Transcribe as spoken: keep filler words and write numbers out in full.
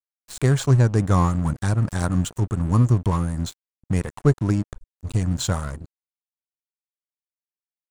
Scarcely had they gone when Adam Adams opened one of the blinds, made a quick leap, and came inside.